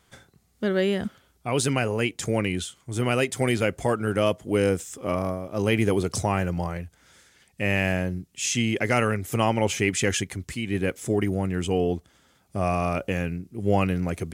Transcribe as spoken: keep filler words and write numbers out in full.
What about you? I was in my late twenties. I was in my late twenties. I partnered up with uh, a lady that was a client of mine. And she, I got her in phenomenal shape. She actually competed at forty-one years old uh, and won in like a